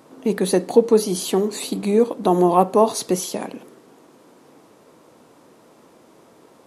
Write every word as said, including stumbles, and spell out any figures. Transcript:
et que cette proposition figure dans mon rapport spécial.